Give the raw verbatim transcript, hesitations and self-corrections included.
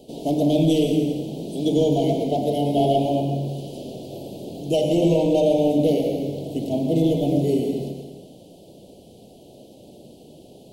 కొంతమంది ఎందుకో మా ఇంటి పక్కనే ఉండాలనో దగ్గరలో ఉండాలనో అంటే ఈ కంపెనీలో మనకి